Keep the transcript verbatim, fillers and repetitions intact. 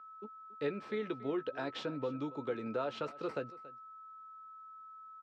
Enfield bolt action ಬಂದೂಕುಗಳಿಂದ ಶಸ್ತ್ರಸಜ್ಜ